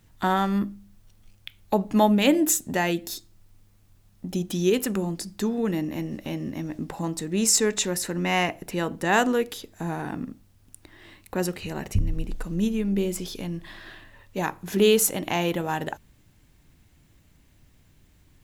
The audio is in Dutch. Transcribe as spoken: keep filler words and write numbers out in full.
Um, op het moment dat ik die diëten begon te doen en, en, en, en begon te researchen, was voor mij het heel duidelijk. Um, ik was ook heel hard in de medical medium bezig. En ja, vlees en eieren waren de